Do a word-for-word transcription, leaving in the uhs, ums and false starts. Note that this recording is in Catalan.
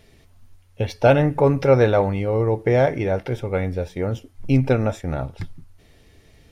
Estan en contra de la Unió Europea i d'altres organitzacions internacionals.